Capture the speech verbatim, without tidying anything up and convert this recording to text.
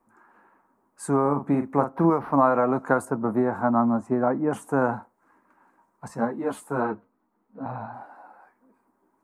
so op die plateau van daai rollercoaster beweeg, en dan as jy daai eerste, as jy daai eerste uh,